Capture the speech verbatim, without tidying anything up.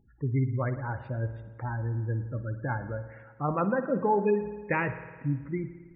to read white assets, patterns, and stuff like that. But um, I'm not going to go over it that deeply